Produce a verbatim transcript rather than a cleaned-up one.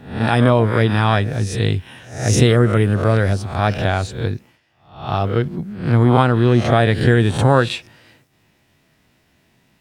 I know right now I, I say I say everybody and their brother has a podcast, but, uh, but you know, we want to really try to carry the torch